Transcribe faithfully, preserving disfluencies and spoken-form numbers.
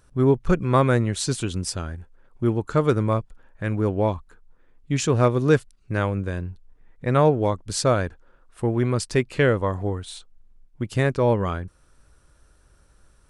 We will put Mama and your sisters inside. We will cover them up, and we'll walk. You shall have a lift now and then, and I'll walk beside, for we must take care of our horse. We can't all ride."